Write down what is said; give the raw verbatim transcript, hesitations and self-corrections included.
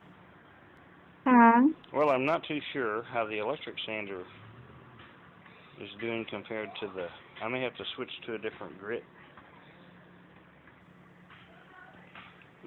Huh? Well, I'm not too sure how the electric sander is doing compared to the... I may have to switch to a different grit.